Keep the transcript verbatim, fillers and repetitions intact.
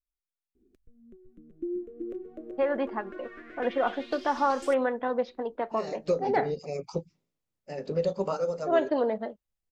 Healthy থাকবে, মানুষের অসুস্থতা হওয়ার পরিমাণটাও বেশ খানিকটা হ্যাঁ কমবে, একদমই তাই না? তুমি আহ, খুব হ্যাঁ তুমি এটা খুব ভালো কথা তোমার বললে। কি মনে হয়?